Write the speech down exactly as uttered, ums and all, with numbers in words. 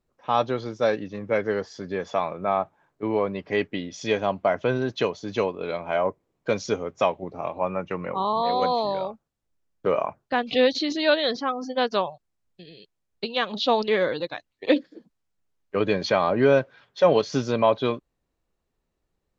他就是在已经在这个世界上了。那如果你可以比世界上百分之九十九的人还要更适合照顾他的话，那就没有、哦、没问题了。对啊，感觉其实有点像是那种嗯领养受虐儿的感觉。有点像啊，因为像我四只猫就